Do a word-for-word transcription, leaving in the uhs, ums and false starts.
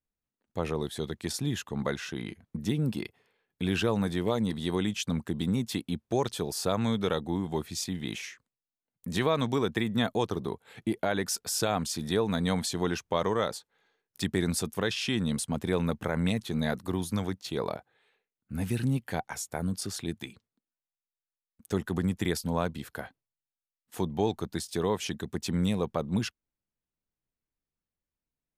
пожалуй, все-таки слишком большие, деньги, лежал на диване в его личном кабинете и портил самую дорогую в офисе вещь. Дивану было три дня от роду, и Алекс сам сидел на нем всего лишь пару раз. Теперь он с отвращением смотрел на промятины от грузного тела. Наверняка останутся следы. Только бы не треснула обивка. Футболка тестировщика потемнела под мышкой.